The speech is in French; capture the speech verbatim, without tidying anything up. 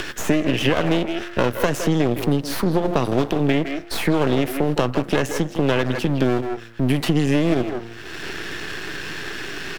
C'est jamais euh, facile et on finit souvent par retomber sur les fontes un peu classiques qu'on a l'habitude de, d'utiliser.